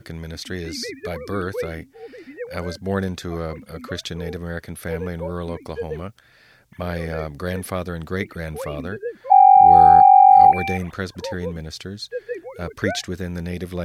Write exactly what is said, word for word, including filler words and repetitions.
ministry is by birth. I I was born into a, a Christian Native American family in rural Oklahoma. My uh, grandfather and great-grandfather were uh, ordained Presbyterian ministers, uh, preached within the native language.